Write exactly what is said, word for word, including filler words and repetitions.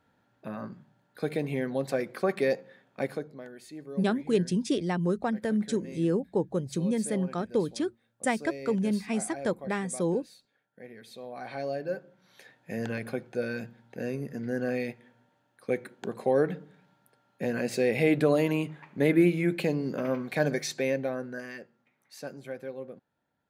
Um, click in here, and once I click it, I click my receiver over Nhóm quyền chính trị là mối quan tâm chủ yếu của quần chúng nhân dân có tổ chức, giai cấp công nhân hay sắc tộc đa số. Right here. So I highlight it, and I click the thing, and then I click record, and I say, hey, Delaney, maybe you can um, kind of expand on that sentence right there a little bit.